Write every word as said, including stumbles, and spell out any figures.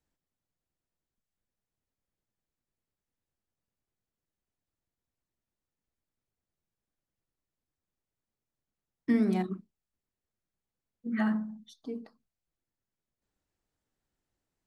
Mm, ja, ja, steht.